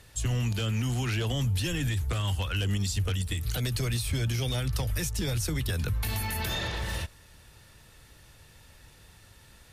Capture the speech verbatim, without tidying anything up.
D'un nouveau gérant bien aidé par la municipalité. Un météo à l'issue du journal temps estival ce week-end.